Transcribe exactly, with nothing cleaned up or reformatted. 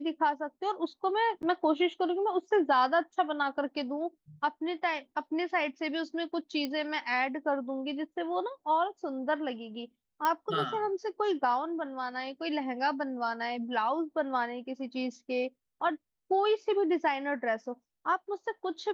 दिखा सकते हो, और उसको मैं मैं कोशिश करूंगी मैं उससे ज्यादा अच्छा बना करके दूं। अपने टाइम अपने साइड से भी उसमें कुछ चीजें मैं ऐड कर दूंगी जिससे वो ना और सुंदर लगेगी। आपको जैसे हाँ हमसे कोई गाउन बनवाना है, कोई लहंगा बनवाना है, ब्लाउज बनवाने हैं किसी चीज के, और कोई सी भी डिजाइनर ड्रेस हो, आप मुझसे कुछ